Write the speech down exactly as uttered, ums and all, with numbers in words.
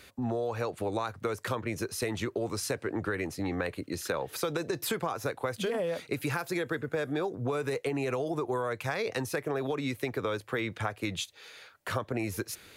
more helpful, like those companies that send you all the separate ingredients and you make it yourself? So the, the two parts to that question. Yeah, yeah. If you have to get a pre-prepared meal, were there any at all that were okay? And secondly, what do you think of those pre-packaged companies that